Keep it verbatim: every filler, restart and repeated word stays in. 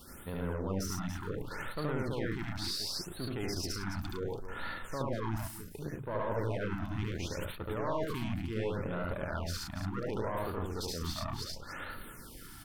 and there was nice gold. Sometimes it's only suitcases half the gold. Sometimes it brought all the other bigger stuff, but they all came together to ask, and what they offered was themselves.